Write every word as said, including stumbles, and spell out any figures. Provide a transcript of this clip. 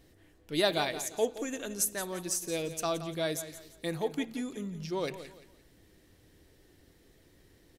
But yeah, guys, hopefully you did understand what I just uh, told you guys, and hope you do enjoy it.